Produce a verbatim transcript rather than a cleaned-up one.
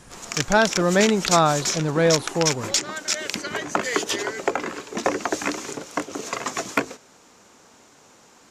They pass the remaining ties and the rails forward.